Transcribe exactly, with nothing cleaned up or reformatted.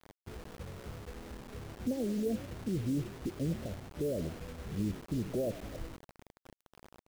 Na ilha existe um castelo de escritório.